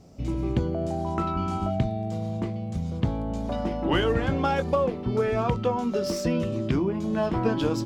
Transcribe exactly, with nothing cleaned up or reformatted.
We're in my boat way out on the sea, doing nothing, just